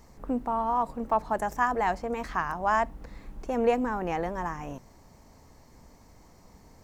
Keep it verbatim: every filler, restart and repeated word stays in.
คุณปอคุณปอพอจะทราบแล้วใช่ไหมคะว่าที่เอ็มเรียกมาวันนี้เรื่องอะไร